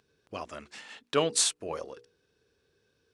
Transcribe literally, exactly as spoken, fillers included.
Well then, don't spoil it.